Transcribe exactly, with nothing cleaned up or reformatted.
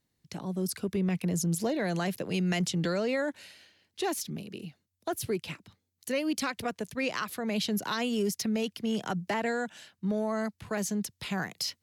to all those coping mechanisms later in life that we mentioned earlier? Just maybe. Let's recap. Today, we talked about the three affirmations I use to make me a better, more present parent.